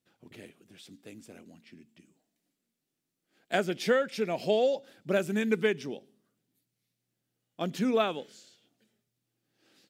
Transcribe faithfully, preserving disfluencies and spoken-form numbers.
Okay, there's some things that I want you to do. As a church in a whole, but as an individual. On two levels.